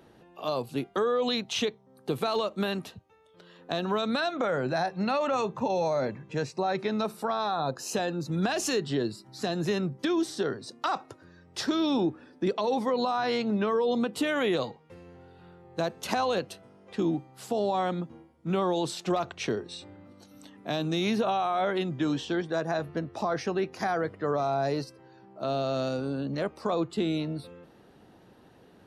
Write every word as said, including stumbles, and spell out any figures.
of the early chick development. And remember that notochord, just like in the frog, sends messages, sends inducers up to the overlying neural material that tell it to form neural structures. And these are inducers that have been partially characterized, uh, and they're proteins.